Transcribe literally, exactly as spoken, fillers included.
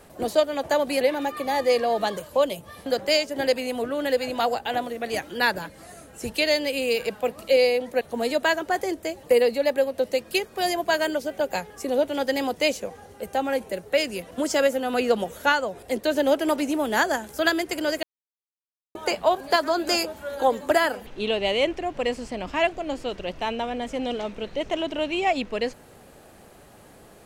Nosotros no estamos pidiendo más que nada de los bandejones. Los techos, no le pedimos luz, no le pedimos agua a la municipalidad, nada. Si quieren, eh, porque, eh, como ellos pagan patente, pero yo le pregunto a usted, ¿qué podemos pagar nosotros acá? Si nosotros no tenemos techo, estamos a la intemperie, muchas veces nos hemos ido mojados, entonces nosotros no pedimos nada, solamente que nos dejen. Opta dónde comprar. Y lo de adentro, por eso se enojaron con nosotros, andaban haciendo la protesta el otro día y por eso